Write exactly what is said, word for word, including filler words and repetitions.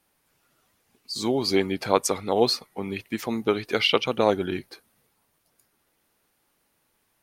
So sehen die Tatsachen aus und nicht wie vom Berichterstatter dargelegt.